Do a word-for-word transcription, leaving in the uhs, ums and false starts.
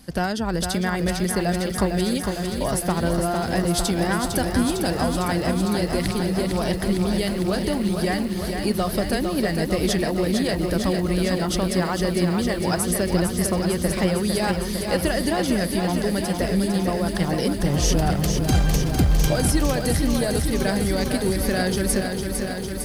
نتاج على اجتماع مجلس الأمن القومي، واستعرض الاجتماع تقييم الأوضاع الأمنية داخليا وإقليميا ودوليا، إضافة إلى النتائج الأولية لتطور نشاط عدد من المؤسسات الاقتصادية الحيوية إثر إدراجها في منظومة تأمين مواقع الإنتاج. وزير الداخلية لطفي إبراهيم يؤكد إثر جلسة